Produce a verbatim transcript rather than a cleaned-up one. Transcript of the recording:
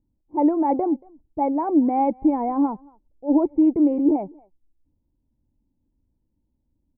Hello madam, ਪਹਿਲਾਂ ਮੈਂ ਇੱਥੇ ਆਇਆ ਹਾਂ। ਉਹ ਸੀਟ ਮੇਰੀ ਹੈ।